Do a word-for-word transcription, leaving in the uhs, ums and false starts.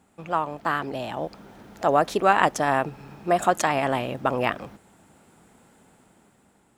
ลองตามแล้ว แต่ว่าคิดว่าอาจจะไม่เข้าใจอะไรบางอย่าง